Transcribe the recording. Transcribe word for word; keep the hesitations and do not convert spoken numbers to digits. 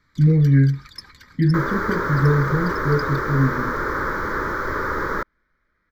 Mon vieux, il est encore plus dangereux pour être pour les autres.